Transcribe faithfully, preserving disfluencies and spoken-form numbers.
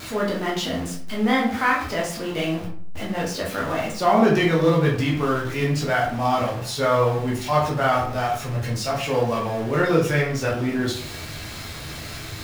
four dimensions, and then practice leading in those different ways. So I want to dig a little bit deeper into that model. So we've talked about that from a conceptual level. What are the things that leaders